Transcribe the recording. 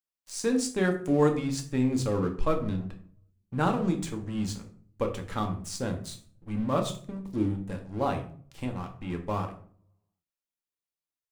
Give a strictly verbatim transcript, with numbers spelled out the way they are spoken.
Since therefore these things are repugnant, not only to reason, but to common sense, we must conclude that light cannot be a body.